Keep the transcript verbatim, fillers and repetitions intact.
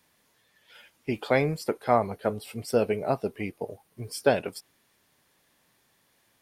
He claims that karma comes from serving other people instead of